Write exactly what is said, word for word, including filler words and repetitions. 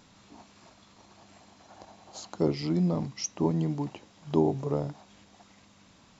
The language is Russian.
скажи нам что нибудь доброе